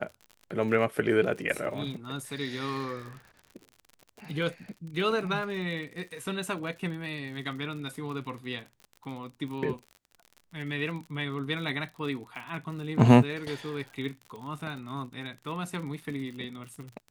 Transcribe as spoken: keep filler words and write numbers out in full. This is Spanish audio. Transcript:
El hombre más feliz de la tierra. Sí, no, en serio, yo... Yo, yo de verdad, me son esas weas que a mí me, me cambiaron así como de por vida. Como tipo... Sí. Me, me dieron me volvieron las ganas como dibujar cuando leí uh-huh. Berserk, eso de escribir cosas. No, era, todo me hacía muy feliz leyendo Berserk.